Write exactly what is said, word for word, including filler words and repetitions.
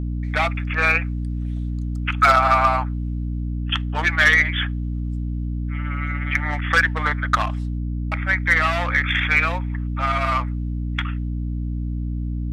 Doctor J, uh, Willie Mays, mm, Freddie Biletnikoff. I think they all excel. Uh,